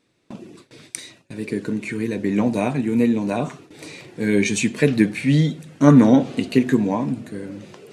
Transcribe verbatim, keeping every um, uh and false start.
avec euh, comme curé l'abbé Landard, Lionel Landard. Euh, je suis prêtre depuis un an et quelques mois, donc euh,